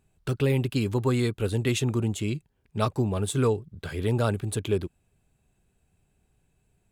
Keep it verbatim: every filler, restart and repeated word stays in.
కొత్త క్లయింట్కి ఇవ్వబోయే ప్రెజెంటేషన్ గురించి నాకు మనసులో ధైర్యంగా అనిపించట్లేదు.